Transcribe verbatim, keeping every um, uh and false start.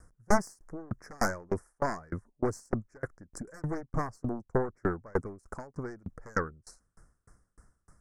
This poor child of five was subjected to every possible torture by those cultivated parents.